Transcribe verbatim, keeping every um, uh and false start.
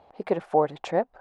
He could afford a trip.